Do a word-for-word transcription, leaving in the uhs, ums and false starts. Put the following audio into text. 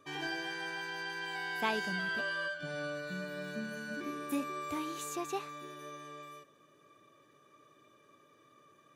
最後までずっと一緒じゃ。